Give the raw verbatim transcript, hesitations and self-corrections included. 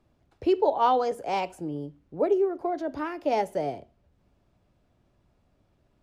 People always ask me, where do you record your podcast at?